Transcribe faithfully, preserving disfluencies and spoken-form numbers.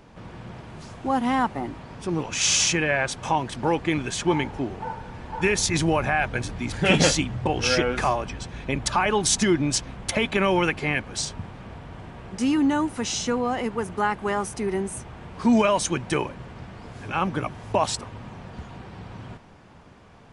What happened? Some little shit-ass punks broke into the swimming pool. This is what happens at these P C bullshit colleges. Entitled students taking over the campus. Do you know for sure it was Blackwell students? Who else would do it? And I'm gonna bust them.